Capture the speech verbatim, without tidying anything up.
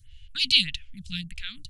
"I did," replied the Count.